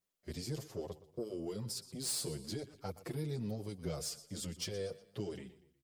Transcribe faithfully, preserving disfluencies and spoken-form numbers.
Резерфорд, Оуэнс и Содди открыли новый газ, изучая торий.